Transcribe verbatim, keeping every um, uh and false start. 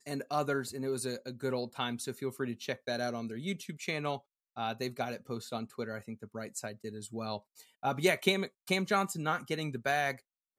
and others, and it was a, a good old time. So feel free to check that out on their YouTube channel. Uh, they've got it posted on Twitter. I think the Bright Side did as well. Uh, but yeah, Cam Cam Johnson not getting the bag.